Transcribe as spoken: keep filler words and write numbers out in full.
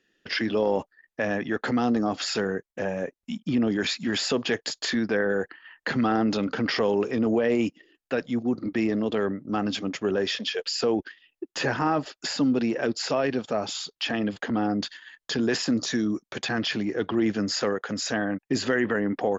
law, uh, your commanding officer, uh, you know, you're you're subject to their command and control in a way that you wouldn't be in other management relationships. So to have somebody outside of that chain of command to listen to potentially a grievance or a concern is very, very important.